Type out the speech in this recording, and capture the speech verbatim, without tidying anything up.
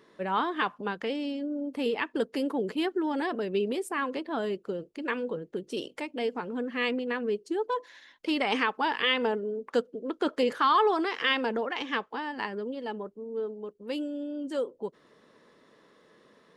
Hồi đó học mà cái thi áp lực kinh khủng khiếp luôn á, bởi vì biết sao cái thời của cái năm của tụi chị cách đây khoảng hơn hai mươi năm về trước á, thi đại học á, ai mà cực nó cực kỳ khó luôn á, ai mà đỗ đại học á là giống như là một một vinh dự của